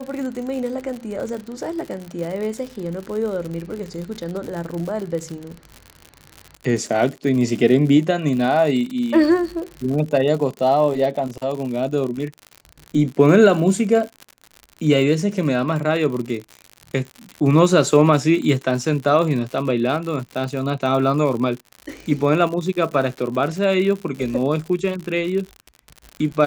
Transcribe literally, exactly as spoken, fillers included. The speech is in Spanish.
Porque tú te imaginas la cantidad, o sea, tú sabes la cantidad de veces que yo no he podido dormir porque estoy escuchando la rumba del vecino. Exacto, y ni siquiera invitan ni nada, y, y uno está ahí acostado, ya cansado, con ganas de dormir, y ponen la música, y hay veces que me da más rabia porque es- uno se asoma así y están sentados y no están bailando, no están haciendo nada, están hablando normal, y ponen la música para estorbarse a ellos porque no escuchan entre ellos y para